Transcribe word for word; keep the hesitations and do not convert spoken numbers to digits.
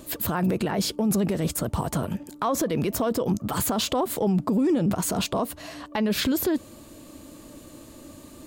Fragen wir gleich unsere Gerichtsreporterin. Außerdem geht es heute um Wasserstoff, um grünen Wasserstoff. Eine Schlüssel